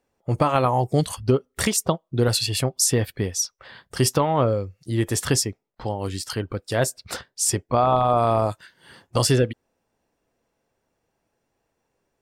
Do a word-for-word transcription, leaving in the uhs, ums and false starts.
On part à la rencontre de Tristan de l'association C F P S. Tristan, euh, il était stressé pour enregistrer le podcast. C'est pas dans ses habitudes.